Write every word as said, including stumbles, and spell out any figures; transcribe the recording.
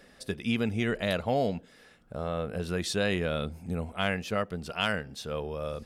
Even here at home, uh, as they say, uh, you know, iron sharpens iron. So uh,